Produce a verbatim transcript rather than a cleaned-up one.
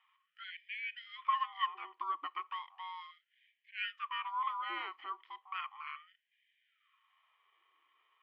ก่อนหน้านี้ก็ยังเห็นทำตัวปกติดีใครจะมารู้เลยว่าเขาคิดแบบนั้น